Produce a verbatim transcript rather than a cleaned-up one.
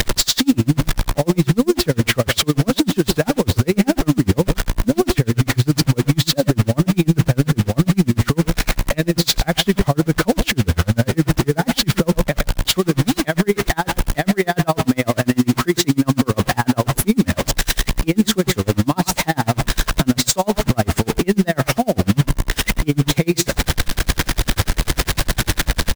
see all these military trucks. So it wasn't just that. Was they had a real military because it's what you said. They want to be independent. They want to be neutral. And it's actually part of the culture there. And it, it actually felt sort of neat. Every, every adult male and an increasing number of adult females in Switzerland must have an assault rifle in their home in case